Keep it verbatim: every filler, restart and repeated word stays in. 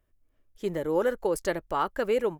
இந்த ரோலர் கோஸ்டர பாக்கவே ரொம்ப